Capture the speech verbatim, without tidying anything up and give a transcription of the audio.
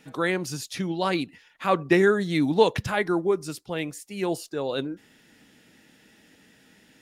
grams is too light. How dare you? Look, Tiger Woods is playing steel still. And